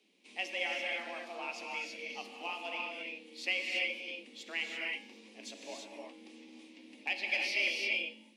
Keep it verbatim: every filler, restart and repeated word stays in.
as they are their core philosophies of quality, safety, strength, and support. As you can see,